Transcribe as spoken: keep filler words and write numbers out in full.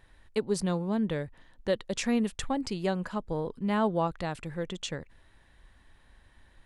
It was no wonder that a train of twenty young couple now walked after her to church.